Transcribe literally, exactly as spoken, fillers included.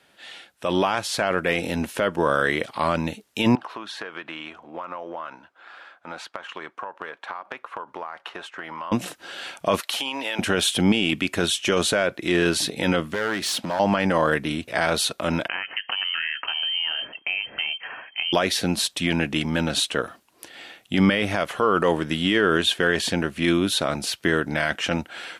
the last Saturday in February on Inclusivity one oh one, an especially appropriate topic for Black History Month, of keen interest to me because Josette is in a very small minority as an licensed Unity minister. You may have heard over the years various interviews on Spirit in Action